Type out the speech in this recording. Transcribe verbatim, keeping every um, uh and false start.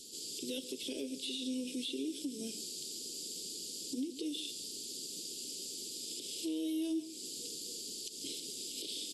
Ik dacht, ik ga eventjes een half liggen, maar niet dus. Hey, joh.